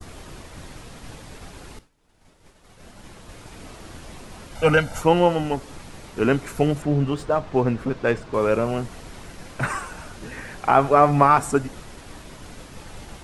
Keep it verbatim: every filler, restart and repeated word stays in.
Eu lembro que foi uma, uma- eu lembro que foi um furdunço da porra no frente da escola. Era uma. A, a massa de